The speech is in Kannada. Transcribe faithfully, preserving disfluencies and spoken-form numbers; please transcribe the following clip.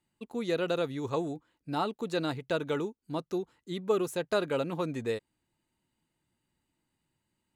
ನಾಲ್ಕು ಎರಡರ ವ್ಯೂಹವು ನಾಲ್ಕು ಜನ ಹಿಟ್ಟರ್ಗಳು ಮತ್ತು ಇಬ್ಬರು ಸೆಟ್ಟರ್ಗಳನ್ನು ಹೊಂದಿದೆ.